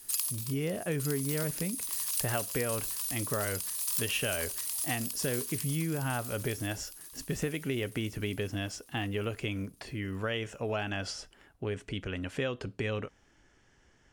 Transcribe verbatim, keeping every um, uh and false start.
year, over a year, I think, to help build and grow the show. And so if you have a business, specifically a B two B business, and you're looking to raise awareness with people in your field to build